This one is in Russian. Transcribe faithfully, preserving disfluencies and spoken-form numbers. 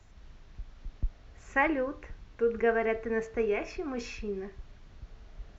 салют тут говорят ты настоящий мужчина